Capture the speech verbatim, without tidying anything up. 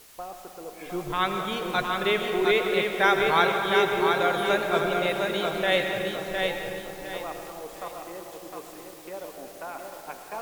शुभांगी अत्रे पूरे एकटा भारतीय दूरदर्शन अभिनेत्री छथि।